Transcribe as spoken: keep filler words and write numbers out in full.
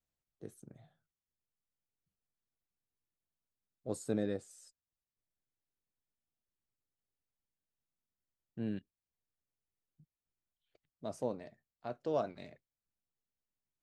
ですね。おすすめです。うん。まあそうね。あとはね、